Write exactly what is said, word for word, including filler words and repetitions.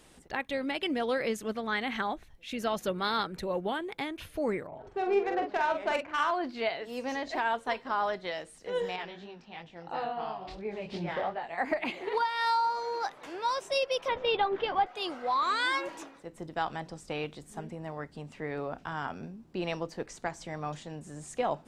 Doctor Megan Miller is with Allina Health. She's also mom to a one and four-year-old. So even a child psychologist. Even a child psychologist is managing tantrums at oh, home. You're making yeah. me feel better. Well, mostly because they don't get what they want. It's a developmental stage. It's something they're working through. Um, being able to express your emotions is a skill.